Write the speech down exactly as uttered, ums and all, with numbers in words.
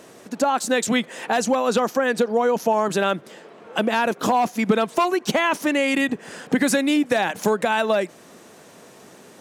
the docks next week, as well as our friends at Royal Farms, and I'm I'm out of coffee, but I'm fully caffeinated because I need that for a guy like